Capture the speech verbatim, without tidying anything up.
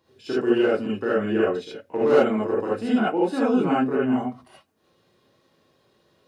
що пояснюють певне явище, обернено пропорційна по всього знань про нього.